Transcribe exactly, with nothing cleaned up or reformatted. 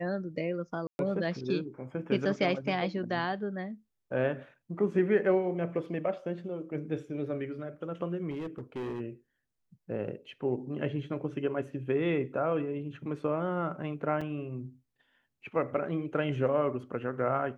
comentando dela, falando. Com Acho que certeza, com redes certeza. Ela tem sociais mais têm engajamento. ajudado, né? É, inclusive, eu me aproximei bastante no- com desses meus amigos na época da pandemia, porque, é, tipo, a gente não conseguia mais se ver e tal, e aí a gente começou a, a entrar em, tipo, pra, entrar em jogos pra jogar e